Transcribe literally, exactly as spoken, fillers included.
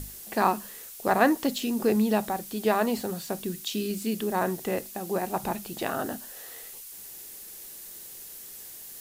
Circa quarantacinquemila partigiani sono stati uccisi durante la guerra partigiana.